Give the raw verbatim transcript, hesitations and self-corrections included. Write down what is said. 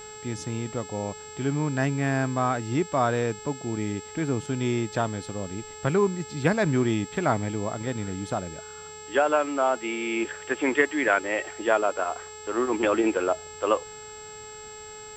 ပြင်ဆင်ရေးအတွက်ကောဒီလိုမျိုးနိုင်ငံမှာအရေးပါတဲ့ပုံကိုယ်တွေတွေ့ဆုံဆွေးနွေးကြမယ်ဆိုတော့ဒီဘယ်လိုရလဒ်မျိုးတွေဖြစ်လာမယ်လို့အငဲ့အနေနဲ့ယူဆလိုက်ဗျရလာနာဒီတချင်းချက်တွေ့တာနဲ့ရလာတာကျွန်တော်တို့မျှော်လင့်တယ်လားတလို့